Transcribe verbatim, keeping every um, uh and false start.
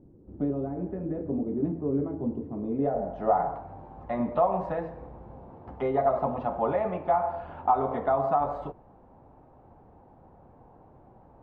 pero da a entender como que tienes problemas con tu familia drag. Entonces, ella causa mucha polémica, a lo que causa...